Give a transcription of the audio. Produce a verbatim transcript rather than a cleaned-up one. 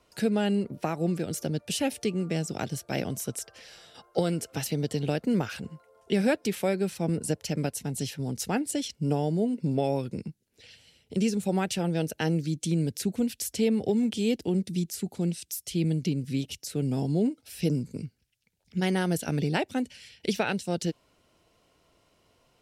kümmern, warum wir uns damit beschäftigen, wer so alles bei uns sitzt und was wir mit den Leuten machen. Ihr hört die Folge vom September zwanzig fünfundzwanzig, Normung morgen. In diesem Format schauen wir uns an, wie DIN mit Zukunftsthemen umgeht und wie Zukunftsthemen den Weg zur Normung finden. Mein Name ist Amelie Leibrand. Ich verantworte